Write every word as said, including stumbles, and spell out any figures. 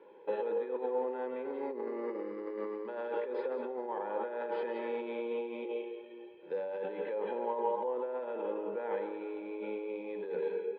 يقدرون مما كسبوا على شيء ذلك هو الضلال البعيد